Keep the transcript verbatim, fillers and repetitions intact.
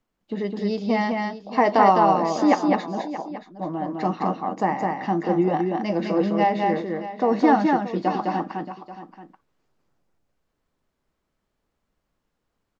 就是第一天快到夕阳的时候，我们正好好在看歌剧院，那个时候应该是照相是比较好看的。